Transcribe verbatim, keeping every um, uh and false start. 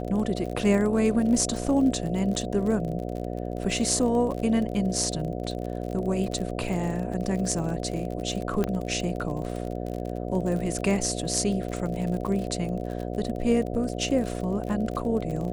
nor did it clear away when Mister Thornton entered the room, for she saw in an instant the weight of care and anxiety which he could not shake off, although his guest received from him a greeting that appeared both cheerful and cordial.